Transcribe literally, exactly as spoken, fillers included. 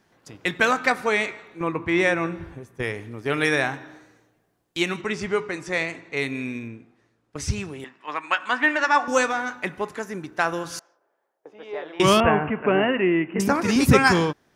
Sí. El pedo acá fue, nos lo pidieron, este, nos dieron la idea, y en un principio pensé en, pues sí, güey, o sea, más bien me daba hueva el podcast de invitados especialistas. ¡Wow, qué padre! ¡Qué intrínseco!